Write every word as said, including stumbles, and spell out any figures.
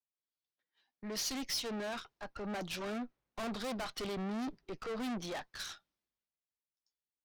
Le sélectionneur a comme adjoints André Barthélemy et Corinne Diacre.